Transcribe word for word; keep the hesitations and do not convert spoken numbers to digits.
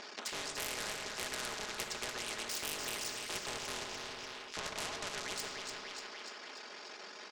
Tuesday or at dinner or we'll get together, you'd see these people who, for all other reasons,